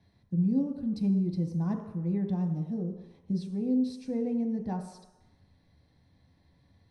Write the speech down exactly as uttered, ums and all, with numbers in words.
The mule continued his mad career down the hill, his reins trailing in the dust.